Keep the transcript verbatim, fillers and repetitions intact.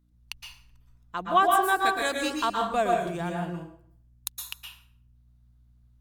Aboatena kakra bi abobare dua no.